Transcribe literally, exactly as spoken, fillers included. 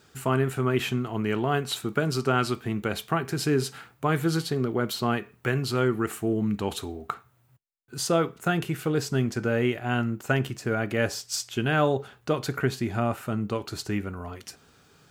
Find information on the Alliance for Benzodiazepine Best Practices by visiting the website benzo reform dot org. So, thank you for listening today, and thank you to our guests Janelle, Doctor Christy Huff, and Doctor Stephen Wright.